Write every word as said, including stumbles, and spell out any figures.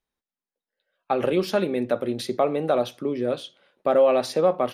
El riu s'alimenta principalment de les pluges, però a la seva part